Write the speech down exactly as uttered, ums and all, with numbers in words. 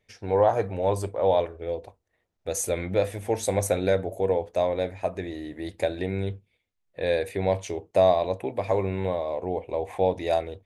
مش واحد مواظب قوي على الرياضة. بس لما بيبقى في فرصة مثلا لعب كورة وبتاع، ولا في حد بي بيكلمني آه، في ماتش وبتاع، على طول بحاول ان انا اروح لو فاضي يعني.